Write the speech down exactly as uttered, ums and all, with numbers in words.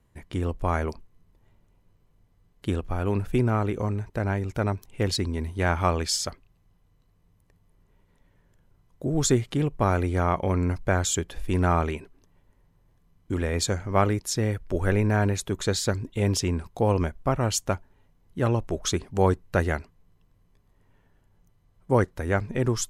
kilpailu. Kilpailun finaali on tänä iltana Helsingin jäähallissa. Kuusi kilpailijaa on päässyt finaaliin. Yleisö valitsee puhelinäänestyksessä ensin kolme parasta ja lopuksi voittajan. Voittaja edustaa